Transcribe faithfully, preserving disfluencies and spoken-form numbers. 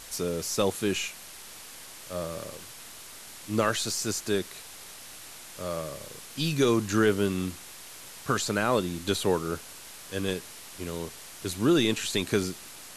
It's a selfish, uh, narcissistic, uh, ego-driven personality disorder, and it, you know, is really interesting because